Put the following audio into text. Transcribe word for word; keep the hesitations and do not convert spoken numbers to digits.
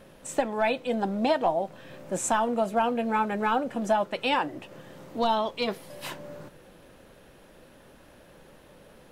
them right in the middle, the sound goes round and round and round and comes out the end. Well, if